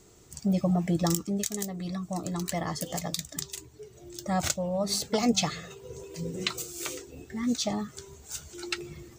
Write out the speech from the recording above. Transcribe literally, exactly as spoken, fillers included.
Hindi ko mabilang. Hindi ko na nabilang kung ilang peraso talaga to. Tapos, plancha. Plancha.